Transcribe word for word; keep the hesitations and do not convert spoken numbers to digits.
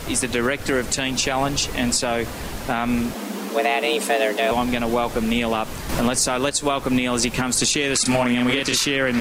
He's the director of Teen Challenge, and so um, without any further ado, I'm going to welcome Neil up. And let's so let's welcome Neil as he comes to share this morning, and we get to share in